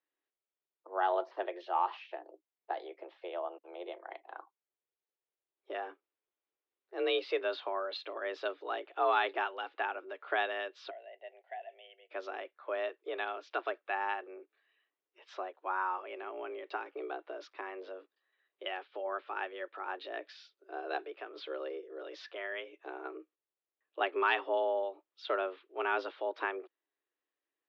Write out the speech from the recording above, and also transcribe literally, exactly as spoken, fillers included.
relative exhaustion that you can feel in the medium right now. Yeah. And then you see those horror stories of like, oh, I got left out of the credits, or they didn't credit me because I quit, you know, stuff like that. And it's like, wow, you know, when you're talking about those kinds of, yeah, four or five year projects, uh, that becomes really, really scary. Um, like my whole sort of, when I was a full-time,